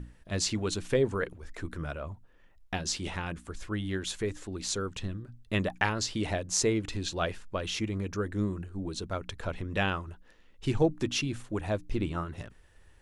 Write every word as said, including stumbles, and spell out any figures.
as he was a favorite with Cucumetto, as he had for three years faithfully served him, and as he had saved his life by shooting a dragoon who was about to cut him down, he hoped the chief would have pity on him.